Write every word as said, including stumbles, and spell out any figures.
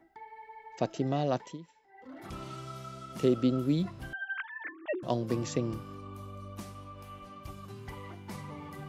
Fatima Latif, Tay Bin Wee, Ong Beng Seng.